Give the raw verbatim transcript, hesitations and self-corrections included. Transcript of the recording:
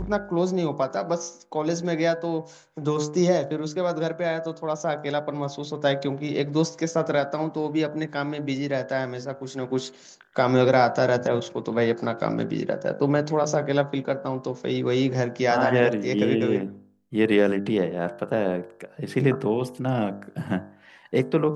उतना क्लोज नहीं हो पाता। बस कॉलेज में गया तो दोस्ती है, फिर उसके बाद घर पे आया तो थोड़ा सा अकेलापन महसूस होता है, क्योंकि एक दोस्त के साथ रहता हूँ तो वो भी अपने काम में बिजी रहता है, हमेशा कुछ ना कुछ काम वगैरह आता रहता है उसको, तो भाई अपना काम में बिजी रहता है, तो मैं थोड़ा सा अकेला फील करता हूँ, तो वही वही घर की याद हाँ आने यार, लगती है कभी ये कभी। ये रियलिटी है यार, पता है। इसीलिए दोस्त ना एक तो लोग